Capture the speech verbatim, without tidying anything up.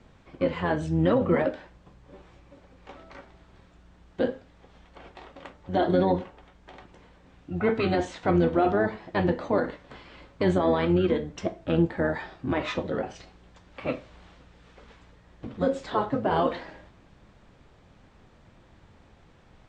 It has no grip, but that little grippiness from the rubber and the cork is all I needed to anchor my shoulder rest. Okay, let's talk about